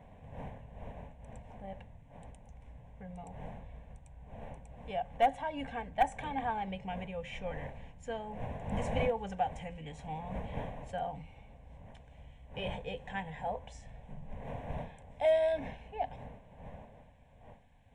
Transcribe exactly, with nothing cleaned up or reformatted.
clip, remove. Yeah, that's how you kind. That's kind of how I make my videos shorter. So this video was about ten minutes long, so it it kind of helps. And yeah.